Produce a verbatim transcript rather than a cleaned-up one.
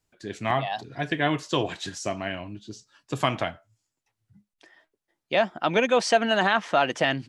if not, yeah. I think I would still watch this on my own. It's just, it's a fun time. Yeah, I'm going to go seven and a half out of ten.